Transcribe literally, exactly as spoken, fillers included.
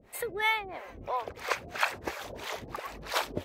Swim! Oh.